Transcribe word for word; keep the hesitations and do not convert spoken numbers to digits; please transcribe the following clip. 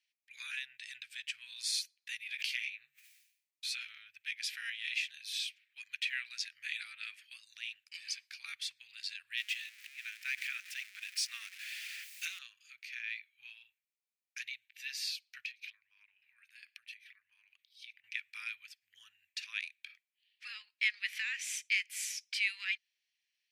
blind individuals, they need a cane. So the biggest variation is what material is it made out of, what length, mm-hmm. is it collapsible, is it rigid, you know, that kind of thing, but it's not, oh, okay, well, I need this particular model or that particular model. You can get by with one type. Well, and with us, it's, do I